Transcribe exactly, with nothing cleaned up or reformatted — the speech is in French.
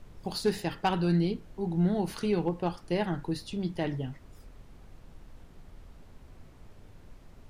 Pour se faire pardonner, Augmont offrit au reporter un costume italien.